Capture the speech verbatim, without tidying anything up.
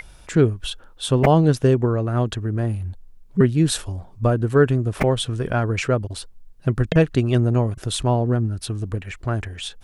Troops, so long as they were allowed to remain, were useful by diverting the force of the Irish rebels and protecting in the north the small remnants of the British planters.